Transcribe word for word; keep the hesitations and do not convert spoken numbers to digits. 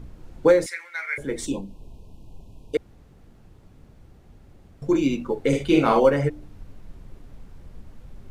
puede ser una reflexión. El jurídico es quien ahora es el